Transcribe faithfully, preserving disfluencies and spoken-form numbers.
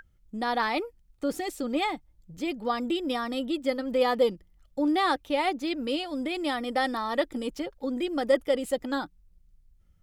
नारायण, तुसें सुनेआ ऐ जे गुआंढी ञ्याणे गी जनम देआ दे न? उ'न्नै आखेआ ऐ जे में उं'दे ञ्याणे दा नांऽ रक्खने च उं'दी मदद करी सकनां।